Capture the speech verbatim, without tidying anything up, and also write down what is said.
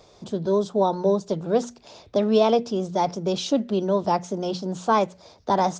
to those who are most at risk. The reality is that there should be no vaccination sites that are